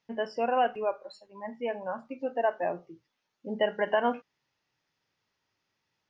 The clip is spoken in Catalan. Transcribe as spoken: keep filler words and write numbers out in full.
Orientació relativa a procediments diagnòstics o terapèutics, interpretant els